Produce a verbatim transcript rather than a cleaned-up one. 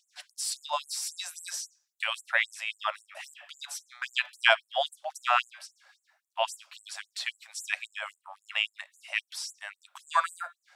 Solo sees this, goes crazy on him, begins to Madcap multiple times. Also gives him two consecutive running hips in the corner.